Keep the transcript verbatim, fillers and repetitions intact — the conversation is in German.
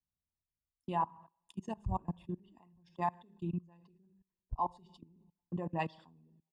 Ja, dies erfordert natürlich eine verstärkte gegenseitige Beaufsichtigung und der Gleichrangigen.